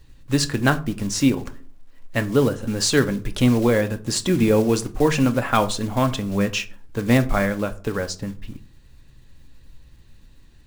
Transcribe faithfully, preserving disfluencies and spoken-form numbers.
This could not be concealed, and Lilith and the servant became aware that the studio was the portion of the house in haunting which the vampire left the rest in peace.